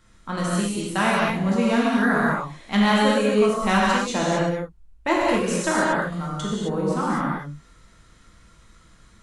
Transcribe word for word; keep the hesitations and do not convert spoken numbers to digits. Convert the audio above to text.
On the C C side was a young girl, and as the vehicles passed each other, Beth gave a start and clung to the boy's arm.